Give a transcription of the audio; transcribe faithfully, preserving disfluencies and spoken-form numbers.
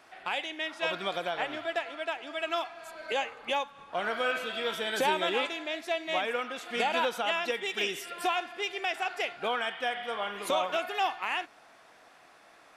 I didn't mention. And you better, you better, you better know. Yeah, yeah. Honorable Sujiva Senasinghe, Chairman, I didn't mention names. Why don't you speak there to are, the subject, yeah, please? So I'm speaking my subject. Don't attack the one. So, no, no, I am.